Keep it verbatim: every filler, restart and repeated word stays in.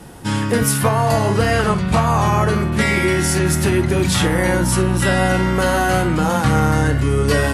It's falling apart in pieces. Take the chances that my mind will